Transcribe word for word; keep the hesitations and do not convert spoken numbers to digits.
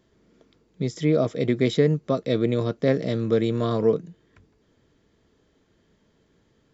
Ministry of Education Park Avenue Hotel and Berrima Road